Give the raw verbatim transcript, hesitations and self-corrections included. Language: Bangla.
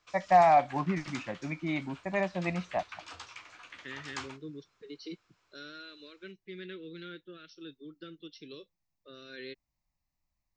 একটা গভীর বিষয়। তুমি কি বুঝতে পেরেছো জিনিসটা? হ্যাঁ হ্যাঁ বন্ধু, বুঝতে পেরেছি। আহ মর্গান ফ্রিম্যানের অভিনয় তো আসলে দুর্দান্ত ছিল।